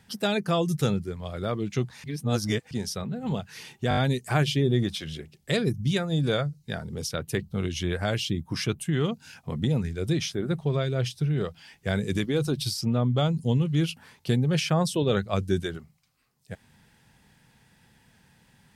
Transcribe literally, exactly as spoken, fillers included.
İki tane kaldı tanıdığım hala böyle çok nazge insanlar ama yani her şeyi ele geçirecek. Evet, bir yanıyla yani mesela teknoloji her şeyi kuşatıyor ama bir yanıyla da işleri de kolaylaştırıyor. Yani edebiyat açısından ben onu bir kendime şans olarak addederim.